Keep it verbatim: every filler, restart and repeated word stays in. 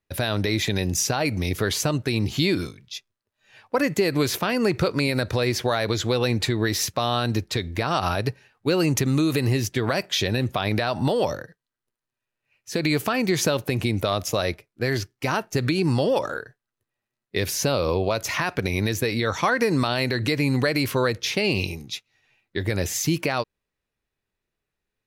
the foundation inside me for something huge. What it did was finally put me in a place where I was willing to respond to God, willing to move in his direction and find out more. So do you find yourself thinking thoughts like, there's got to be more? If so, what's happening is that your heart and mind are getting ready for a change. You're going to seek out